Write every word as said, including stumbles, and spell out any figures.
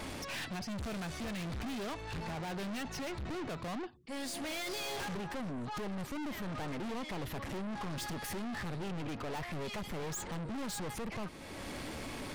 Más información en clio acabado en h punto com. Bricom, tu almacén de fontanería, calefacción, construcción, jardín y bricolaje de Cáceres, amplía su oferta